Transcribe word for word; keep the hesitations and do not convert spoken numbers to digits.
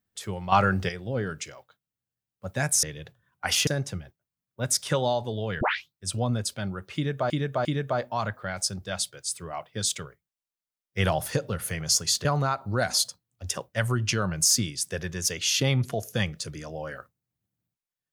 to a modern day lawyer joke. But that stated, I share sentiment. Let's kill all the lawyers is one that's been repeated by, repeated by, repeated by autocrats and despots throughout history. Adolf Hitler famously stated, "Shall not rest until every German sees that it is a shameful thing to be a lawyer."